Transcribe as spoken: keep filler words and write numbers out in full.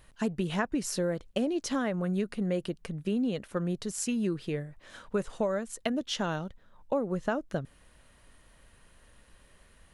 I'd be happy, sir, at any time when you can make it convenient for me to see you here, with Horace and the child, or without them.